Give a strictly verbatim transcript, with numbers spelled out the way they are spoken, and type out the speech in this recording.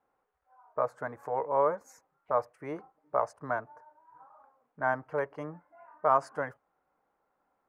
past twenty-four hours, past week, past month. Now I'm clicking past twenty